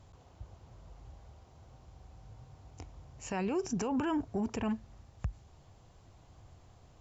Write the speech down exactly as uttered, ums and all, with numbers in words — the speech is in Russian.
салют с добрым утром